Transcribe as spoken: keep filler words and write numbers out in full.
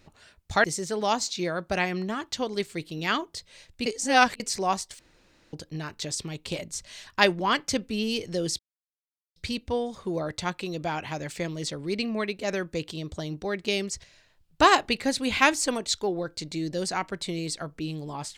Part this is a lost year, but I am not totally freaking out because uh, it's lost, not just my kids. I want to be those people who are talking about how their families are reading more together, baking and playing board games. But because we have so much schoolwork to do, those opportunities are being lost